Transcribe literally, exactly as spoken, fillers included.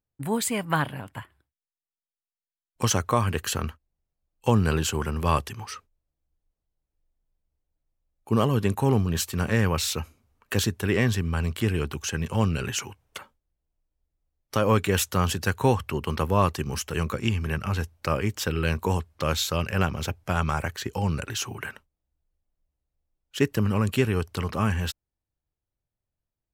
Vuosien varrelta. Osa kahdeksan. Onnellisuuden vaatimus. Kun aloitin kolumnistina Eevassa, käsitteli ensimmäinen kirjoitukseni onnellisuutta. Tai oikeastaan sitä kohtuutonta vaatimusta, jonka ihminen asettaa itselleen kohottaessaan elämänsä päämääräksi onnellisuuden. Sitten olen kirjoittanut aiheesta